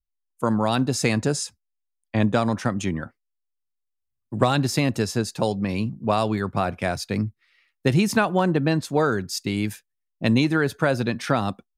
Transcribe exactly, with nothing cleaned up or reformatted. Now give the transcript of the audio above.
from Ron DeSantis and Donald Trump Junior Ron DeSantis has told me while we were podcasting that he's not one to mince words, Steve, and neither is President Trump.